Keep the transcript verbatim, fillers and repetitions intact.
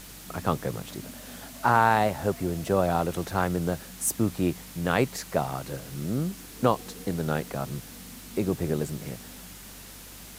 I can't go much deeper. I hope you enjoy our little time in the spooky night garden. Not in the night garden. Iggle Piggle isn't here.